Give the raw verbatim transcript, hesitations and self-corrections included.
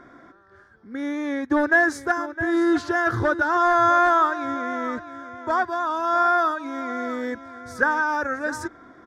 میدونستم پیش خدایی بابایی سر رسید